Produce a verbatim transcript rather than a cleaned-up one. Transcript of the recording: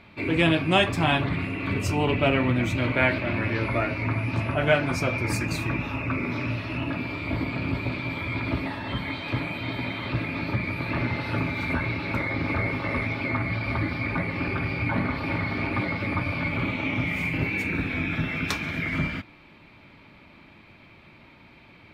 Again, at nighttime, it's a little better when there's no background radio, but I've gotten this up to six feet.